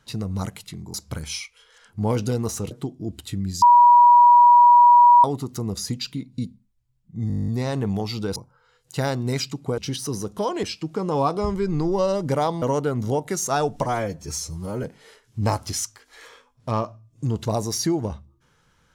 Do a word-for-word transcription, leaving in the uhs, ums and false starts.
ти на маркетинга спреш. Може да е насърто оптимизиране работата на всички и не, не може да е. Тя е нещо, което ще се закониш. Тук налагам ви нула грам роден двокис, ай оправяйте се, нали? Натиск. А, но това засилва.